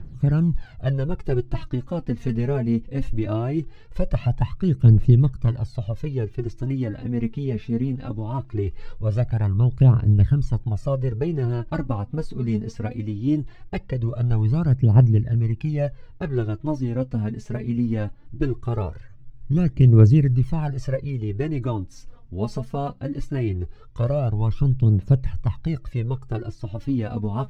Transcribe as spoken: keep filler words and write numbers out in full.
آخرا أن مكتب التحقيقات الفيدرالي إف بي آي فتح تحقيقا في مقتل الصحفية الفلسطينية الأمريكية شيرين أبو عاقلة، وذكر الموقع أن خمسة مصادر بينها أربعة مسؤولين إسرائيليين أكدوا أن وزارة العدل الأمريكية أبلغت نظيرتها الإسرائيلية بالقرار. لكن وزير الدفاع الإسرائيلي بيني غانتس وصف الاثنين قرار واشنطن فتح تحقيق في مقتل الصحفية أبو عاقلة